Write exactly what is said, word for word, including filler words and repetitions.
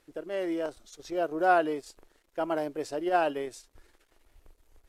intermedias, sociedades rurales, cámaras empresariales,